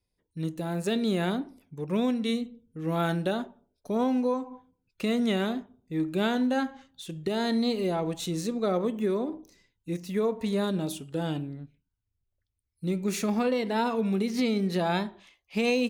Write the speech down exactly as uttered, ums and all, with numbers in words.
ni Tanzania, Burundi, Rwanda, Congo, Kenya, Uganda, Sudan eya bukiizi bwa buryo, Ethiopia na Sudan. Nigushohorera omuri Jinja. Hey